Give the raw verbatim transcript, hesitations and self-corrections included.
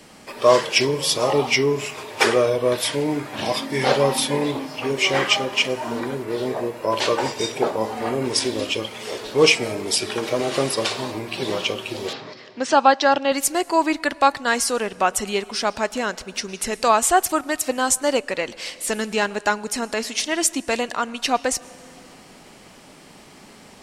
Տաք ջուր, սառը ջուր, ջրահեռացում, աղբի հեռացում եւ շատ-շատ-շատ բաներ, որոնք որ պարտադիր պետք է պահպանել մսի վաճառք, ոչ միայն մսի, կենդանական ծագման հումքի վաճառքի վրա։ Մսավաճառներից մեկը ով իր կրպակն այսօր էր բացել երկու շաբաթյա ընդմիջումից հետո ասաց, որ մեծ վնասներ է կրել։ Սննդի անվտանգության տեսուչները ստիպել են անմիջապես